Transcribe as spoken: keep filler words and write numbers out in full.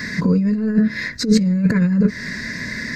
因为他之前感觉他的